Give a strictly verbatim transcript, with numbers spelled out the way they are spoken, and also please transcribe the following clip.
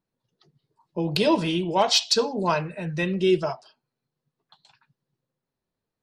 Ogilvy watched till one and then gave up.